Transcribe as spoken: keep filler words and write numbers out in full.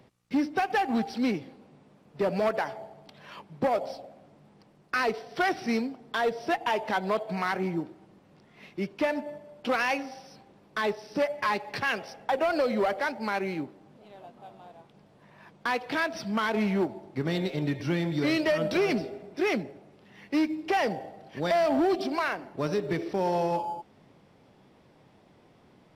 He started with me, the mother. But I faced him. I said, I cannot marry you. He came twice. I said, I can't. I don't know you. I can't marry you. I can't marry you. You mean in the dream? You in the dream. Dream. He came. When, a huge man. Was it before